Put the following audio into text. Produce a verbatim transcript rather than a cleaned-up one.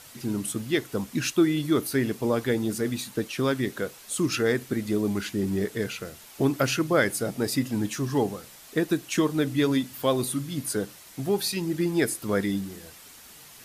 субъектом и что ее целеполагание зависит от человека, сужает пределы мышления Эша. Он ошибается относительно чужого. Этот черно-белый фаллос-убийца вовсе не венец творения.